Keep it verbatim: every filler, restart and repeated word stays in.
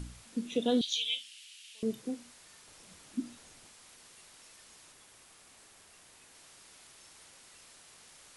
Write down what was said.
culturel, je dirais, pour le coup.